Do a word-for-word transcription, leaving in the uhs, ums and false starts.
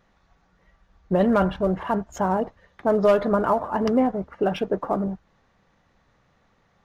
Wenn man schon Pfand zahlt, dann sollte man auch eine Mehrwegflasche bekommen.